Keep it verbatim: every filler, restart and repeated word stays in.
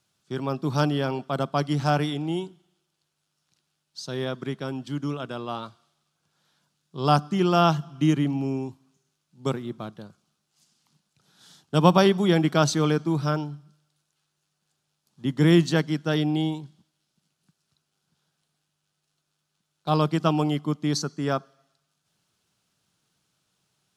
Firman Tuhan yang pada pagi hari ini saya berikan judul adalah Latihlah dirimu beribadah. Nah Bapak Ibu yang dikasihi oleh Tuhan, di gereja kita ini, kalau kita mengikuti setiap